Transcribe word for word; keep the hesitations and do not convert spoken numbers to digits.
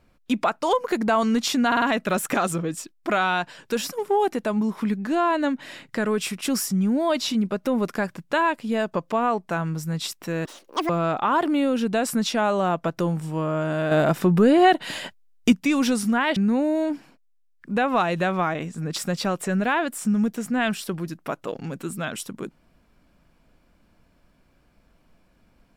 И потом, когда он начинает рассказывать про то, что ну вот, я там был хулиганом, короче, учился не очень, и потом вот как-то так я попал там, значит, в армию уже, да, сначала, а потом в эф бэ эр, и ты уже знаешь, ну... Давай, давай. Значит, сначала тебе нравится, но мы-то знаем, что будет потом. Мы-то знаем, что будет